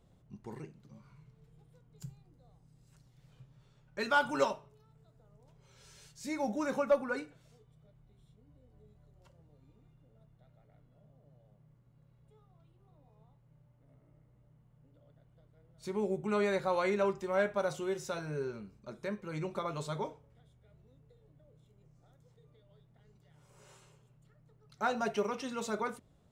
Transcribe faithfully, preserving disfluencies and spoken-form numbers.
Un porrito. ¡El báculo! Sí, Goku dejó el báculo ahí. Sí, pues Goku lo había dejado ahí la última vez para subirse al, al templo y nunca más lo sacó. Ah, el macho Roche lo sacó al final.